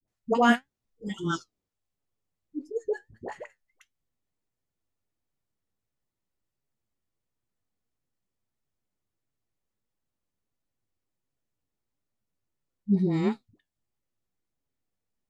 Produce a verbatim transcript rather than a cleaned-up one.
ว่างอือหือ